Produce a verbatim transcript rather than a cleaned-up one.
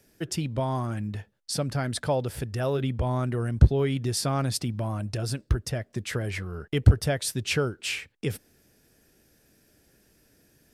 surety bond, sometimes called a fidelity bond or employee dishonesty bond, doesn't protect the treasurer. It protects the church. If